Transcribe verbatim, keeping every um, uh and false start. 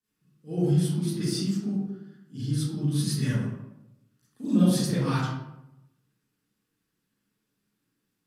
ou risco específico e risco do sistema, ou não sistemático.